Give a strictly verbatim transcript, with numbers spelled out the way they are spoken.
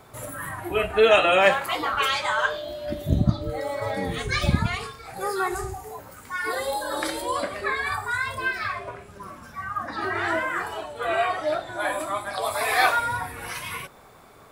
เพื่อนเสื้อเลยไม่สบายเหรอ